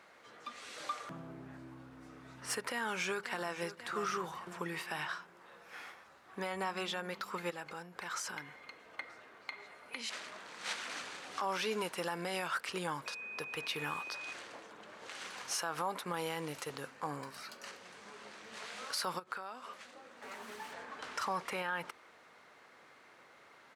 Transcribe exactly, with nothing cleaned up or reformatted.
C'était un jeu qu'elle avait toujours voulu faire, mais elle n'avait jamais trouvé la bonne personne. Orgine était la meilleure cliente de Pétulante. Sa vente moyenne était de onze. Son record, trente et un, était